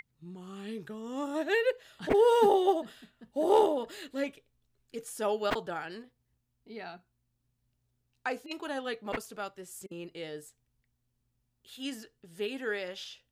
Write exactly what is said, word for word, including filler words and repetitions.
My God. Oh, oh, like, it's so well done. Yeah. I think what I like most about this scene is he's Vader-ish